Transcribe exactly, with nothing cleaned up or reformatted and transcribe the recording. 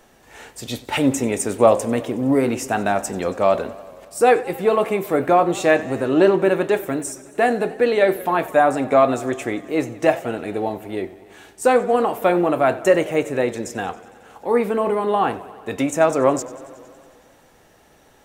So just painting it as well to make it really stand out in your garden. So if you're looking for a garden shed with a little bit of a difference, then the Bilio five thousand Gardener's Retreat is definitely the one for you. So why not phone one of our dedicated agents now, or even order online? The details are on